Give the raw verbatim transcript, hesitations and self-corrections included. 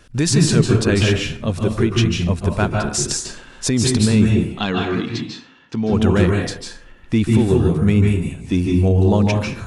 This interpretation of the preaching of the Baptist seems to me, I repeat, the more direct, the fuller of meaning, the more logical.